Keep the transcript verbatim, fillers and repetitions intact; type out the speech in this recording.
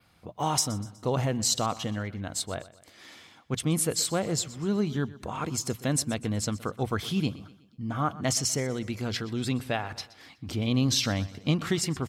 Well, awesome. Go ahead and stop generating that sweat, which means that sweat is really your body's defense mechanism for overheating, not necessarily because you're losing fat, gaining strength, increasing performance,